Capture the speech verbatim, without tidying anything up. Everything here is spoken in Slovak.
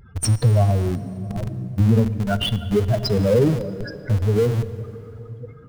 citoval výroky našich biehateľov, takže